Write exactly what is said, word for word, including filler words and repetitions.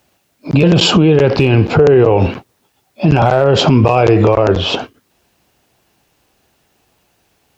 Get a suite at the Imperial and hire some bodyguards.